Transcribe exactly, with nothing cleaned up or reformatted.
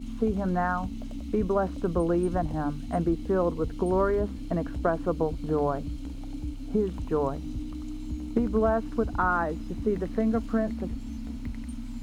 See him now. Be blessed to believe in him and be filled with glorious, inexpressible joy. His joy. Be blessed with eyes to see the fingerprints of